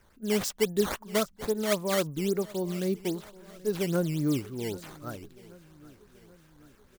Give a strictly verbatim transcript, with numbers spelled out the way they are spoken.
next to destruction of our beautiful Naples is an unusual sight.